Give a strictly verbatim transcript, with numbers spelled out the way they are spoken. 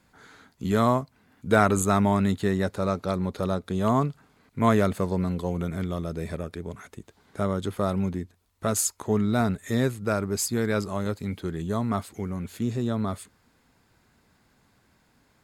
یا در زمانی که یتلقی المتلقیان ما یلفظ من قول الا لدیه رقیب عتید. توجه فرمودید. پس کلن اذ در بسیاری از آیات اینطوری، یا مفعولون فیه یا مف